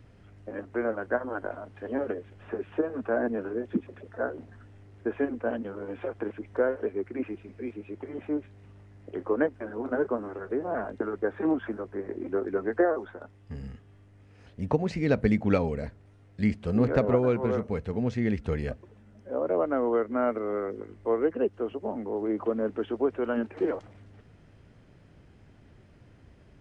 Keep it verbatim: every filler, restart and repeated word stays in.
en el pleno de la Cámara, señores, sesenta años de déficit fiscal, sesenta años de desastre fiscal, desde crisis y crisis y crisis, eh, conecten alguna vez con la realidad, entre lo que hacemos y lo que, y lo, y lo que causa. ¿Y cómo sigue la película ahora? Listo, no está aprobado el presupuesto, ¿cómo sigue la historia? Ahora van a gobernar por decreto, supongo, y con el presupuesto del año anterior.